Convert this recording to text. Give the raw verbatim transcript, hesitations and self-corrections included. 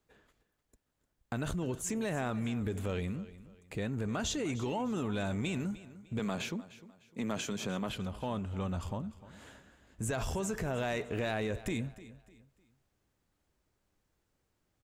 אנחנו רוצים להאמין בדברים, כן? ומה שיגרום לנו להאמין במשהו, אם משהו, משהו נכון, לא נכון, זה החוזק הראייתי